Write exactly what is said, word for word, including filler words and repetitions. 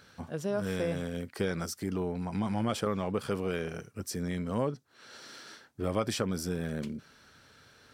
איזה יופי. כן, אז כאילו, ממש היה לנו הרבה חבר'ה רציניים מאוד, ועבדתי שם איזה